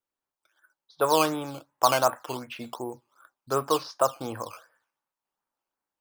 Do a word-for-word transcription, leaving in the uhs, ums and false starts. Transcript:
S dovolením, pane nadporučíku, byl to statný hoch.